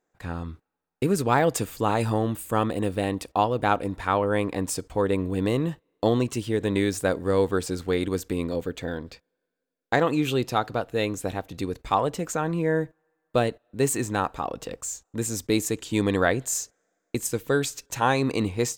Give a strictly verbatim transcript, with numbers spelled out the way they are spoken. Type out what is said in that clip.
com. It was wild to fly home from an event all about empowering and supporting women, only to hear the news that Roe versus Wade was being overturned. I don't usually talk about things that have to do with politics on here, but this is not politics. This is basic human rights. It's the first time in history